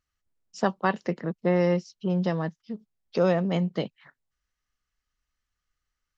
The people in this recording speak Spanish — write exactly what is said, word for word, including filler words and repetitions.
Esa parte creo que es bien llamativo, que obviamente